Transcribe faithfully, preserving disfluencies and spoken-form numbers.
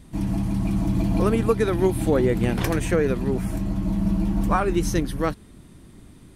Well, let me look at the roof for you again. I want to show you the roof. A lot of these things rust.